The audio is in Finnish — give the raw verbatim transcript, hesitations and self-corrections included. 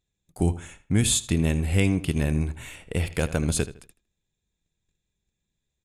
mystinen, henkinen, ehkä tämmöiset